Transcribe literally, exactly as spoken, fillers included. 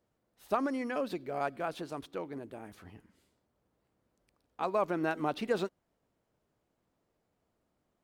Thumbing your nose at God, God says, I'm still going to die for him. I love him that much. He doesn't